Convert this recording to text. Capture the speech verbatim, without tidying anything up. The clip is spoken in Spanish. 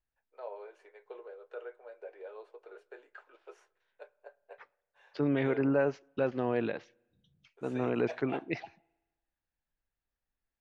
No, el cine colombiano te recomendaría dos o tres películas. Son mejores las, las novelas, las Sí, novelas colombianas.